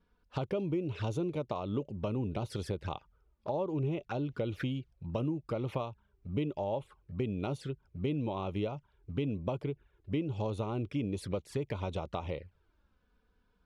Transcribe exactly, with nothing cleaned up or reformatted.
حکم بن حزن کا تعلق بنو نصر سے تھا اور انہیں الکلفی بنو کلفہ بن عوف بن نصر بن معاویہ بن بکر بن ہوزان کی نسبت سے کہا جاتا ہے۔